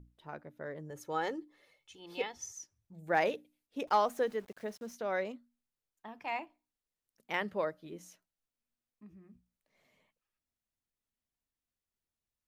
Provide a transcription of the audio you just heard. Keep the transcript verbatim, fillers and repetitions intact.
cinematographer in this one. Genius. He, right. He also did The Christmas Story. Okay. And Porky's. Mm-hmm.